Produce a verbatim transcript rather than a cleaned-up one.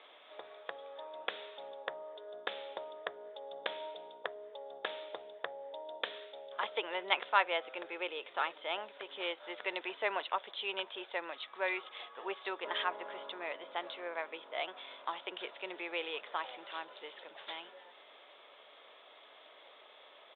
I think the next five years are going to be really exciting because there's going to be so much opportunity, so much growth, but we're still going to have the customer at the centre of everything. I think it's going to be really exciting times for this company.